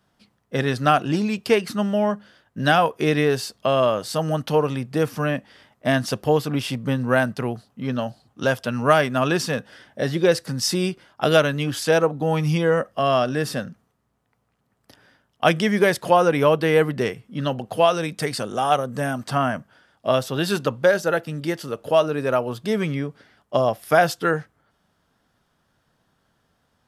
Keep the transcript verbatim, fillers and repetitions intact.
It is not Lily Cakes no more. Now it is uh someone totally different, and supposedly she's been ran through, you know, left and right. Now listen, as you guys can see, I got a new setup going here. Uh, listen, I give you guys quality all day, every day, you know, but quality takes a lot of damn time. Uh, so this is the best that I can get to the quality that I was giving you, uh, faster.